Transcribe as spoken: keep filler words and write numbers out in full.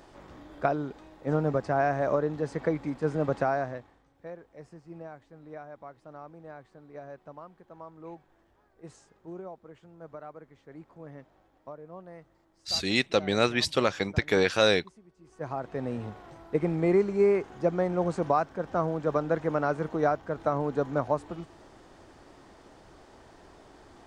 कल इन्होंने बचाया है और इन जैसे कई टीचर्स ने बचाया है। फिर एसएसजी ने एक्शन लिया है, पाकिस्तान आर्मी ने एक्शन लिया है, तमाम के तमाम लोग इस पूरे ऑपरेशन में बराबर के शरीक हुए हैं और इन्होंने Sí, también has visto la gente que deja de किसी भी चीज़ से हारते नहीं हैं। लेकिन मेरे लिए जब मैं इन लोगों से बात करता हूँ, जब अंदर के मनाजिर को याद करता हूँ, जब मैं हॉस्पिटल